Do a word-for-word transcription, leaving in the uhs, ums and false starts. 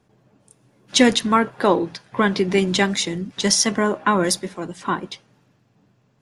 Judge Mark Gold granted the injunction just several hours before the fight.